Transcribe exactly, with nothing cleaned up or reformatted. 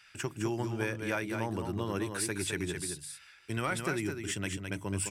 çok yoğun ve yaygın olmadığından orayı kısa geçebiliriz. Üniversitede yurt dışına gitme konusu